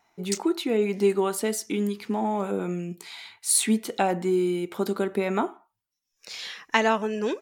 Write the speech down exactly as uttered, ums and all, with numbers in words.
Du coup, tu as eu des grossesses uniquement euh, suite à des protocoles P M A ? Alors non,